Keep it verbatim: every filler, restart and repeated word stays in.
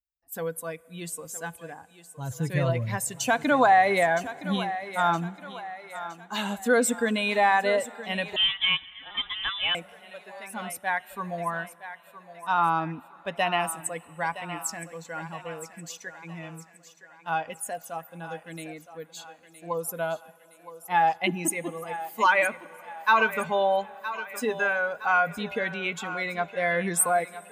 So it's like useless so after like that. Useless. So he like has to chuck it away. Yeah. Chuck it he, away. Yeah. Um, chuck it away. Um, uh, throws a grenade at it, grenade and it like, comes back for more. Um, but then as it's like wrapping its tentacles around Hellboy, like constricting him, uh, it sets off another grenade, which blows it up, uh, and he's able to like fly up out of the hole to the uh, B P R D agent waiting up there, who's like,